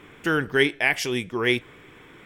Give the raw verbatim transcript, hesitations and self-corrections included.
and great, actually great